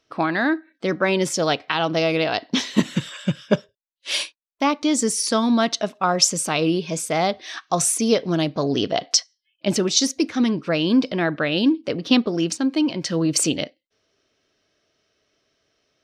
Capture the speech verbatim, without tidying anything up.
corner, their brain is still like, I don't think I can do it. Fact is, is so much of our society has said, I'll see it when I believe it. And so it's just become ingrained in our brain that we can't believe something until we've seen it.